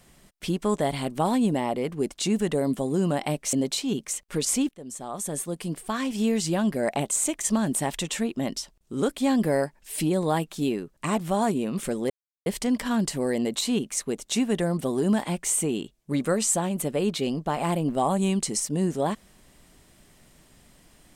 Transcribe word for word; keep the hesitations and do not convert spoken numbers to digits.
People that had volume added with Juvederm Voluma X in the cheeks perceived themselves as looking five years younger at six months after treatment. Look younger, feel like you. Add volume for lift and contour in the cheeks with Juvederm Voluma X C. Reverse signs of aging by adding volume to smooth lashes.